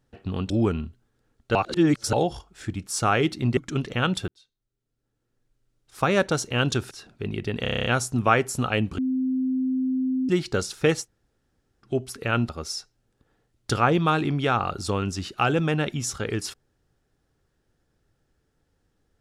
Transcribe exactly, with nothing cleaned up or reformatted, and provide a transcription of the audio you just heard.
und ruhen. Das ist auch für die Zeit, in der ihr und erntet. Feiert das Erntefest, wenn ihr den ersten Weizen einbringt. Das Fest Obsternteres. Dreimal im Jahr sollen sich alle Männer Israels